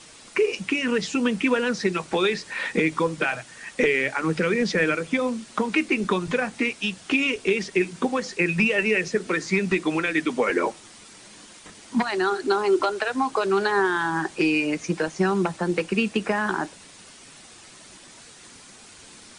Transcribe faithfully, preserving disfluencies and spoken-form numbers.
¿Qué, qué resumen, qué balance nos podés eh, contar eh, a nuestra audiencia de la región? ¿Con qué te encontraste y qué es el, cómo es el día a día de ser presidente comunal de tu pueblo? Bueno, nos encontramos con una eh, situación bastante crítica.